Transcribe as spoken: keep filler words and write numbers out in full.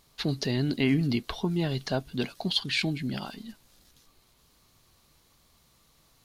Fontaine est une des premières étapes de la construction du Mirail.